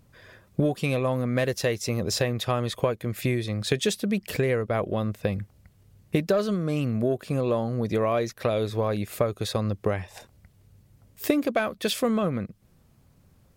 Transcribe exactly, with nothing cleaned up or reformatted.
walking along and meditating at the same time is quite confusing. So just to be clear about one thing, it doesn't mean walking along with your eyes closed while you focus on the breath. Think about, just for a moment,